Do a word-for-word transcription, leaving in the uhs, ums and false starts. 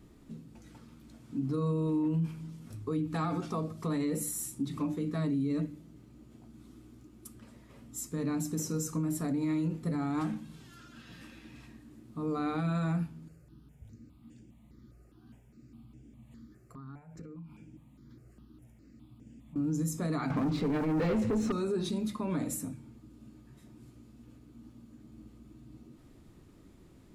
do oitavo Top Class de confeitaria. Esperar as pessoas começarem a entrar. Olá. Quatro. Vamos esperar. Quando chegarem dez pessoas, a gente começa.